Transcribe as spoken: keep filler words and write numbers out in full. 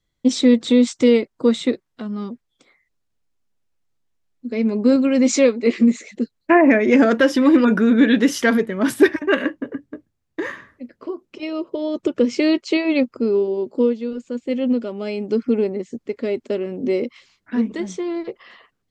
に集中して、こうしゅ、あの、なんか今 Google で調べてるんですけど、はいはい。いや、私も今 Google で調べてます。なんか呼吸法とか集中力を向上させるのがマインドフルネスって書いてあるんで、はいはい。私、